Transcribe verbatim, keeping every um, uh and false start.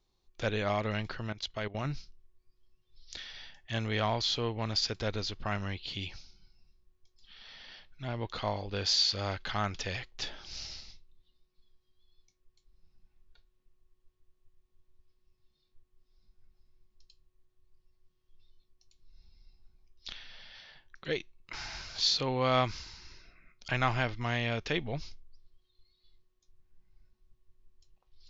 that it auto increments by one. And we also want to set that as a primary key. And I will call this uh, contact. Great. So uh, I now have my uh, table.